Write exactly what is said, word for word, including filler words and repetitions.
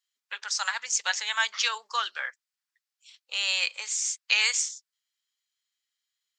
el personaje principal se llama Joe Goldberg. Eh, es, es